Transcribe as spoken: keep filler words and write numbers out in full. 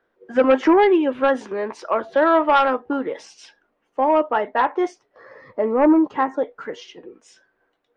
The majority of residents are Theravada Buddhists, followed by Baptist and Roman Catholic Christians.